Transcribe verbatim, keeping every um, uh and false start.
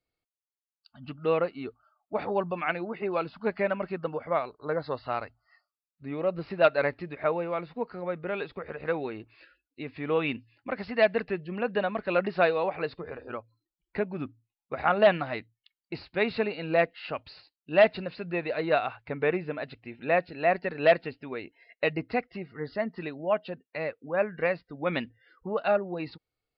jubdhoore iyo wax walba macnii wixii waa laisku ka keenay markii dambe waxba laga soo saaray diyuuradda sidaad aragtid waxa weeye waa laisku kakabay biro la isku xirxiro weeye iyo filooyin marka sidaa darteed jumladana marka la dhisaayo waa wax la isku xirxiro ka gudub waxaan leenahay especially in large shops large nafsadeedii ayaa ah comparison adjective large larger largest way a detective recently watched a well dressed woman who always